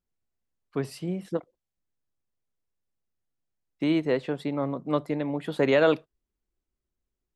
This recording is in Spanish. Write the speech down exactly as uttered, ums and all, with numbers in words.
Pues sí, so- sí, de hecho sí, no, no, no tiene mucho. Sería el,